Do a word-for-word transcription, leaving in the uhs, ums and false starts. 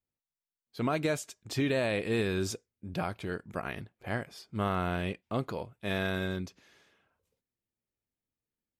So my guest today is Doctor Brian Paris, my uncle. And